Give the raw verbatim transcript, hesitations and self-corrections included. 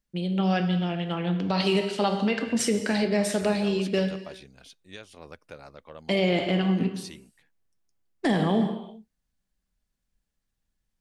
enorme, enorme, enorme. Uma barriga que eu falava, como é que eu consigo carregar essa Aquelas cinquenta barriga? páginas. E as redactarà d'acord amb el que tu É, era vols o tipo um. cinc? Não,